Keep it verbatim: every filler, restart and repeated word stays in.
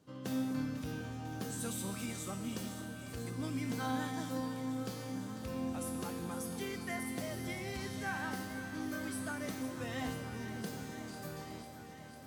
Seu sorriso amigo iluminar as lágrimas de despedida. Não estarei coberto